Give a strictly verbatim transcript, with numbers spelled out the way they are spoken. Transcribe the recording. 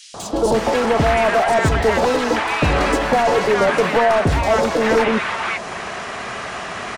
The thing around the essence of weed, solid, like the bar, everything really